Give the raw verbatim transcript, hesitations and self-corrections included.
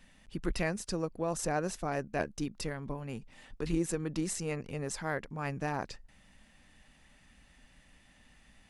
He pretends to look well satisfied, that deep Teremboni, but he's a Medician in his heart, mind that.